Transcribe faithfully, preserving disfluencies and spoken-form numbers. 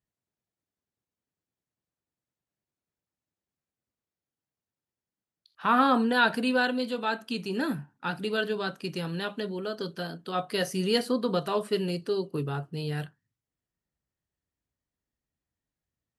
हाँ हाँ, हमने आखिरी बार में जो बात की थी ना, आखिरी बार जो बात की थी हमने, आपने बोला तो था, तो आप क्या सीरियस हो तो बताओ, फिर नहीं तो कोई बात नहीं यार।